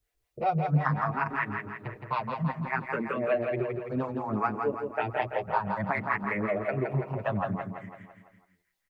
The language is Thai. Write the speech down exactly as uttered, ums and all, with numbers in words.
ก็มีปัญหาว่าอ่านอ่านไม่ทันนะครับส่วนตัวเราไปดูไปดูว่าการแตกต่างกันไม่ทันเลยต้องดูประจำวัน